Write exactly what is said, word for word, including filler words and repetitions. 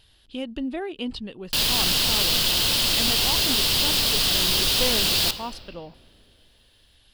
He had been very intimate with Tom Fowler, and had often discussed this man with Bears at the hospital.